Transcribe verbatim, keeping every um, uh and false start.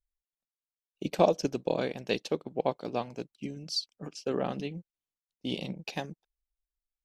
He called to the boy, and they took a walk along the dunes surrounding the encampment.